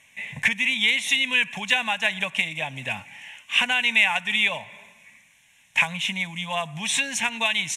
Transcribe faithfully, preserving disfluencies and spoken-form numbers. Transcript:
그들이 예수님을 보자마자 이렇게 얘기합니다. 하나님의 아들이여, 당신이 우리와 무슨 상관이